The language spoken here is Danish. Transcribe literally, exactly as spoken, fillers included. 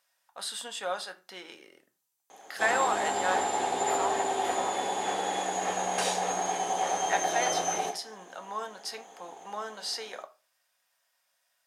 Og så synes jeg også, at det kræver, at jeg er kreativ hele tiden, og måden at tænke på, måden at se